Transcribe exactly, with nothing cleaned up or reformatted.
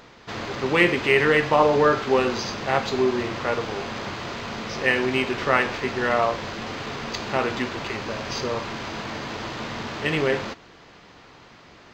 The way the Gatorade bottle worked was absolutely incredible, and we need to try and figure out how to duplicate that. So anyway.